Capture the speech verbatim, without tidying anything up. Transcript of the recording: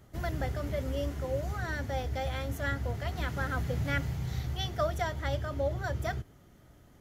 Minh về công trình nghiên cứu về cây an xoa của các nhà khoa học Việt Nam. Nghiên cứu cho thấy có bốn hợp chất